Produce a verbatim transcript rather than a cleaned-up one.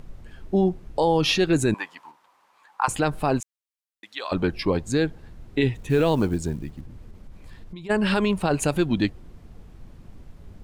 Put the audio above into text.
او عاشق زندگی بود. اصلا فلسفه زندگی آلبرت شوایتزر احترام به زندگی بود. میگن همین فلسفه بوده